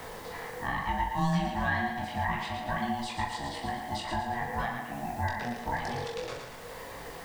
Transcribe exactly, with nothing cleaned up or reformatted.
Uh, I would only run if you're actually running instructions with this program run if you are importing it.